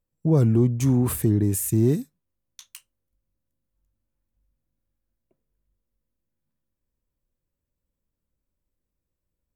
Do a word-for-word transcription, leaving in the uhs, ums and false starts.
wà lójú fèrèsé.